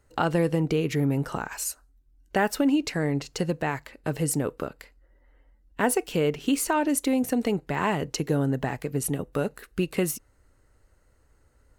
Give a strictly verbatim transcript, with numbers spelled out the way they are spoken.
other than daydream in class. That's when he turned to the back of his notebook. As a kid, he saw it as doing something bad to go in the back of his notebook because